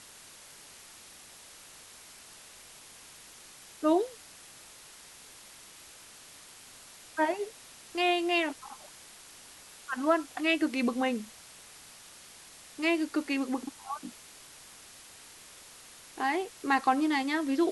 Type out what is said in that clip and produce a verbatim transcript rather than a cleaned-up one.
Đúng. Đấy, nghe nghe là chuẩn luôn, nghe cực kỳ bực mình. Nghe cực cực kỳ bực bực mình luôn. Đấy, mà còn như này nhá, ví dụ